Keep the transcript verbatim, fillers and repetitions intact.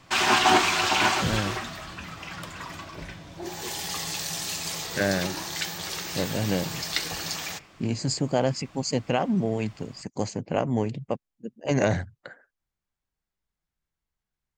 É, é verdade. Isso se o cara se concentrar muito, se concentrar muito pra poder treinar.